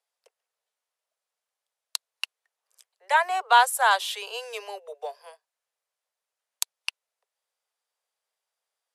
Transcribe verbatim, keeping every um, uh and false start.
Dane basa ahwe nyimu bobɔ ho.